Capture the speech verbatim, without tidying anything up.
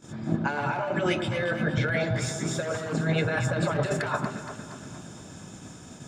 Uh, I don't really care for drinks, sodas, or any of that stuff, so I just got